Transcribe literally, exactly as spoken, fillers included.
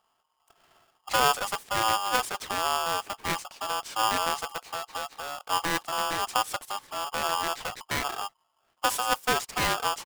This is the first year of